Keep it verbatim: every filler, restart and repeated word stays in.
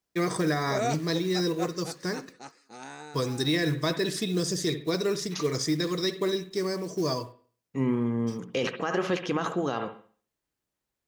bajo la misma línea del World of Tanks, pondría el Battlefield, no sé si el cuatro o el cinco, no sé si te acordáis cuál es el que más hemos jugado. Mm, el cuatro fue el que más jugamos.